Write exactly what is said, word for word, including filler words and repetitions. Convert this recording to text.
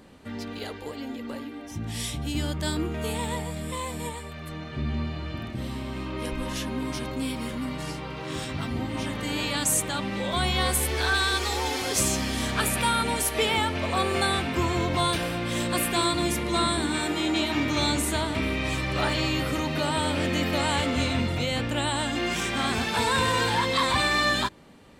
Я боли не боюсь, ее там нет. Я больше, может, не вернусь, а может, и я с тобой останусь. Останусь пеплом на губах, останусь пламенем в глазах, в твоих руках дыханием ветра.